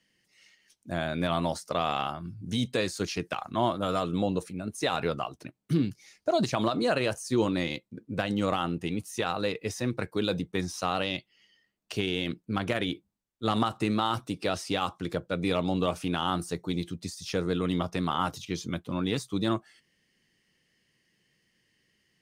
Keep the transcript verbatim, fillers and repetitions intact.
eh, nella nostra vita e società, no? Da, dal mondo finanziario ad altri. Però diciamo la mia reazione da ignorante iniziale è sempre quella di pensare che magari la matematica si applica, per dire, al mondo della finanza, e quindi tutti questi cervelloni matematici che si mettono lì e studiano.